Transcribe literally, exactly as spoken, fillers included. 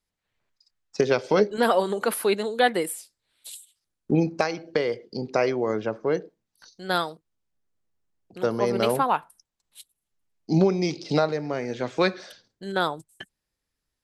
Você já foi? Não, eu nunca fui em um lugar desse. Em Taipei, em Taiwan, já foi? Não, nunca Também ouvi nem não. falar. Munique, na Alemanha, já foi? Não.